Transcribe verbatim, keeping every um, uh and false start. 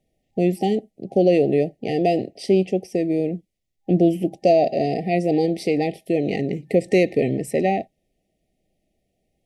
O yüzden kolay oluyor. Yani ben şeyi çok seviyorum. Buzlukta e, her zaman bir şeyler tutuyorum yani. Köfte yapıyorum mesela.